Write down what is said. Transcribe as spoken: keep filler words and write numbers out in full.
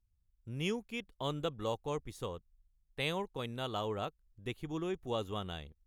New kid on the ব্লক"ৰ পিছত তেওঁৰ কন্যা লাউৰাক দেখিবলৈ পোৱা যোৱা নাই।